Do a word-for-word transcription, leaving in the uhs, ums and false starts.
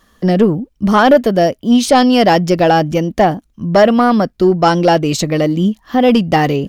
ಜನರು ಭಾರತದ ಈಶಾನ್ಯ ರಾಜ್ಯಗಳಾದ್ಯಂತ, ಬರ್ಮಾ ಮತ್ತು ಬಾಂಗ್ಲಾದೇಶಗಳಲ್ಲಿ ಹರಡಿದ್ದಾರೆ.